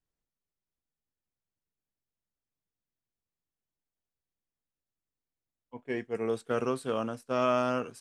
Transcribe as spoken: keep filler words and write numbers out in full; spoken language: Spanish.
Ok, pero los carros se van a estar,